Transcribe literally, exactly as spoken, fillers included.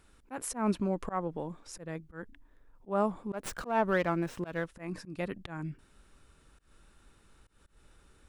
That sounds more probable, said Egbert. Well, let's collaborate on this letter of thanks and get it done.